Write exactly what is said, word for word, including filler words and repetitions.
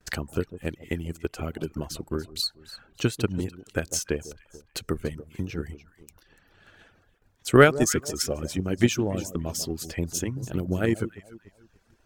discomfort at any of the targeted muscle groups. Just omit that step to prevent injury. Throughout this exercise, you may visualize the muscles tensing and a wave of